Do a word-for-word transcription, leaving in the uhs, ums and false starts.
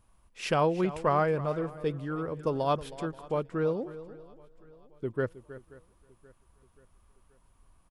Shall we try another figure of the lobster quadrille? The Gryphon.